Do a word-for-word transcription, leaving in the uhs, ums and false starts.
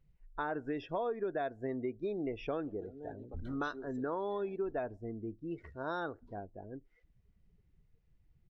ارزش‌هایی رو در زندگی نشان گرفتن، معنایی رو در زندگی خلق کردن